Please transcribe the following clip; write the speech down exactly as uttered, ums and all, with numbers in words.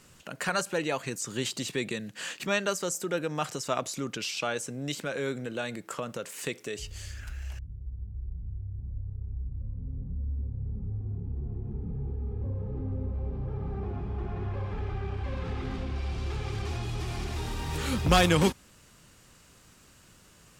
Dann kann das Battle ja auch jetzt richtig beginnen. Ich meine, das, was du da gemacht hast, war absolute Scheiße. Nicht mal irgendeine Line gekontert. Fick dich. Meine Hook.